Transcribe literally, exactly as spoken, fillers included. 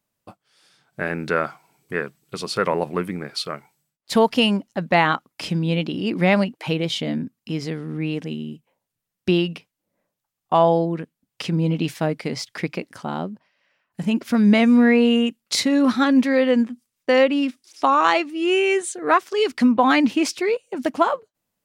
And, uh, yeah, as I said, I love living there. So, talking about community, Randwick Petersham is a really big, old, community-focused cricket club. I think from memory, two hundred thirty-five years roughly of combined history of the club.